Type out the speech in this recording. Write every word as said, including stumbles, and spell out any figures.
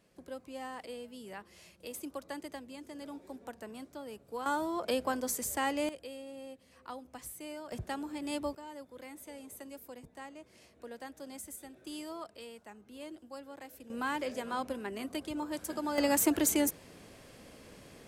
tu propia eh, vida. Es importante también tener un comportamiento adecuado eh, cuando se sale eh, a un paseo. Estamos en época de ocurrencia de incendios forestales, por lo tanto en ese sentido eh, también vuelvo a reafirmar el llamado permanente que hemos hecho como delegación presidencial.